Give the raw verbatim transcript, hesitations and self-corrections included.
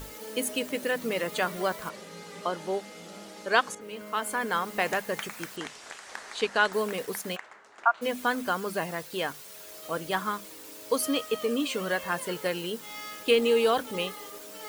इसकी फितरत में रचा हुआ था और वो रक्स में खासा नाम पैदा कर चुकी थी। शिकागो में उसने अपने फ़न का मुजाहरा किया और यहाँ उसने इतनी शोहरत हासिल कर ली कि न्यूयॉर्क में